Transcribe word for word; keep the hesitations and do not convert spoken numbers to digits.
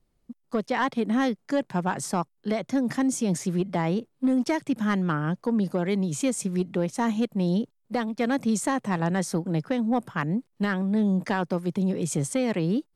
ก็จะอาจเห็นให้เกิดภาวะช็อกและถึงขั้นเสี่ยงชีวิตได้เนื่องจากที่ผ่านมาก็มีกรณีเสียชีวิตโดยสาเหตุนี้ดังเจ้าหน้าที่สาธารณสุขในแขวงหัวผันนางหนึ่งกล่าวต่อวิทยุเอเชียเสรี